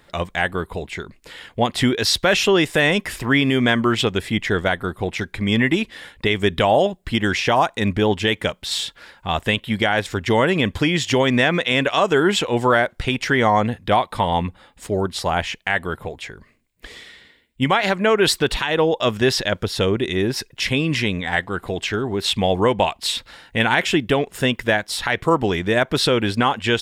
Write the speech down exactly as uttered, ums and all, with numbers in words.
of Agriculture. Want to especially thank three new members of the Future of Agriculture community, David Dahl, Peter Schott, and Bill Jacobs. Uh, thank you guys for joining, and please join them and others over at patreon.com forward slash agriculture. You might have noticed the title of this episode is Changing Agriculture with Small Robots. And I actually don't think that's hyperbole. The episode is not just